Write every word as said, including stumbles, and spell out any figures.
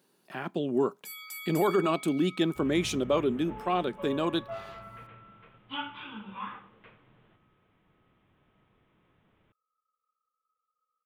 Apple worked. In order not to leak information about a new product, they noted,